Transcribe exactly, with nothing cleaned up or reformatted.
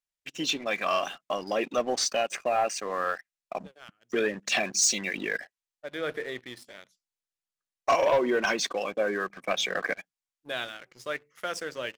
teaching like a, a light level stats class or a yeah, really intense senior year? I do like the A P stats. Oh, oh, you're in high school. I thought you were a professor. Okay. No, no, because like professors, like